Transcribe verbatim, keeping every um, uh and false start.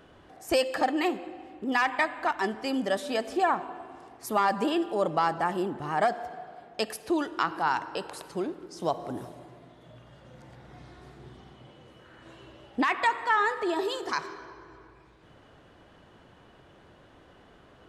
शेखर ने नाटक का अंतिम दृश्य था स्वाधीन और बाधाहीन भारत, एक स्थूल आकार, एक स्थूल स्वप्न। नाटक का अंत यही था।